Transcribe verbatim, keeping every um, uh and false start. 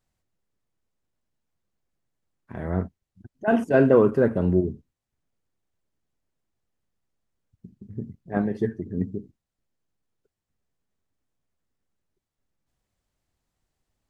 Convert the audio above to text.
حيوان. سألت السؤال ده وقلت لك كمبور. يا عم شفت كده.